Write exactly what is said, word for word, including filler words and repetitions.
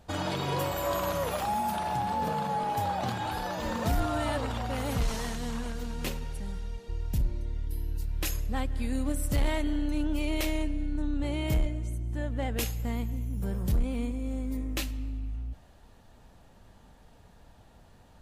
Like you were standing in the midst of everything but when